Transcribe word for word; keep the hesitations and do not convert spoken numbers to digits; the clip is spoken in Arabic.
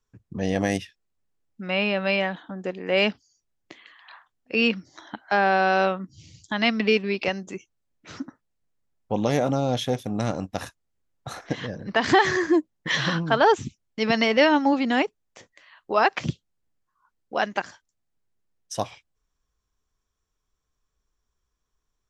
مية مية. مية مية الحمد لله. ايه؟ آه هنعمل ايه الويكند دي؟ والله أنا شايف إنها أنتخ يعني. انت خلاص، يبقى نقلبها موفي نايت واكل وانتخ. صح.